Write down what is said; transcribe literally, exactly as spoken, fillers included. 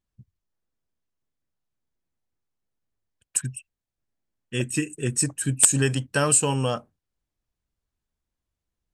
Tüt, eti eti tütsüledikten sonra